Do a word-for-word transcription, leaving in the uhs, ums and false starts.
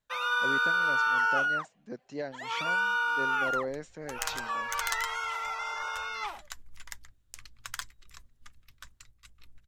Habitan en las montañas de Tian Shan del noroeste de China.